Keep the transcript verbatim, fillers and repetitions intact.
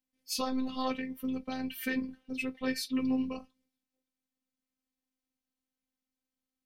Simon Harding from the band Finn has replaced Lumumba.